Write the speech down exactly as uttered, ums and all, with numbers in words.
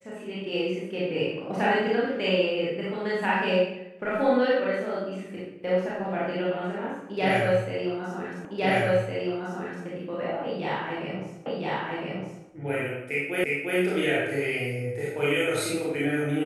Es así de que dices que te o sea, entiendo que te dejó un mensaje profundo y por eso dices que te gusta compartirlo con los demás, y ya Claro. después te digo más o menos y ya Claro. después te digo más o menos qué tipo veo y ya ahí vemos y ya ahí vemos. Bueno, te cue te cuento, mira, te te spoileo los cinco primeros minutos